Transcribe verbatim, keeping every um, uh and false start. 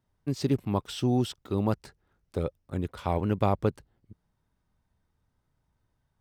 صرف مخصوص قۭمتھ تہٕ ٲنِکھ ہاونہٕ باپتھ۔